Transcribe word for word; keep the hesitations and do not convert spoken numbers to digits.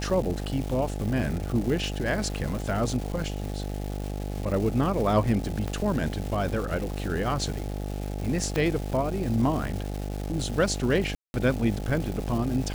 trouble to keep off the men who wished to ask him a thousand questions. But I would not allow him to be tormented by their idle curiosity, in his state of body and mind, whose restoration evidently depended upon entire